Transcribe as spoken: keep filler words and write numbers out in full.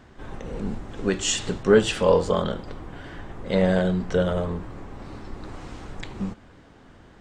which the bridge falls on it, and um,